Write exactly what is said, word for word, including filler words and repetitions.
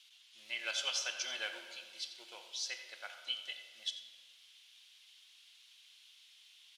Nella sua stagione da rookie disputò sette partite,